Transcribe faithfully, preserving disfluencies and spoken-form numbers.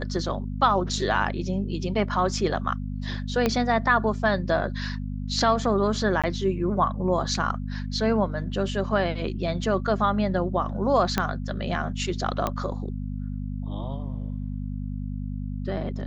这种报纸啊，已经已经被抛弃了嘛，所以现在大部分的销售都是来自于网络上，所以我们就是会研究各方面的网络上怎么样去找到客户。哦，对对。